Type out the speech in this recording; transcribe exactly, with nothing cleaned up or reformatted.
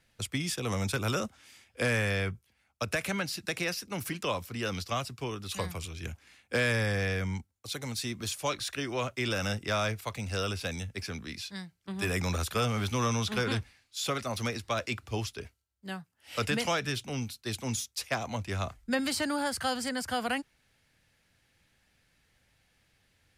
at spise, eller hvad man selv har lavet. Øh, og der kan, man, der kan jeg sætte nogle filtre op, fordi jeg er administrator på det, det tror ja. jeg faktisk også, ja. Øh, og så kan man sige, hvis folk skriver et eller andet, jeg fucking hader lasagne, eksempelvis. Mm. Mm-hmm. Det er der ikke nogen, der har skrevet, men hvis nogen der er nogen, der skriver mm-hmm. det, så vil den automatisk bare ikke poste det. No. Og det men, tror jeg, det er, sådan nogle, det er sådan nogle termer, de har. Men hvis jeg nu havde skrevet, hvis en havde skrevet, hvordan